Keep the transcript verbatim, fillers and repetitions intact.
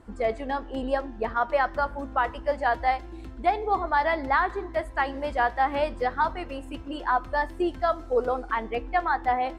Jejunum ilium, यहाँ पे आपका फूड पार्टिकल जाता है। देन वो हमारा लार्ज इंटेस्टाइन में जाता है, जहाँ पे बेसिकली आपका सीकम, कोलोन एंड रेक्टम आता है।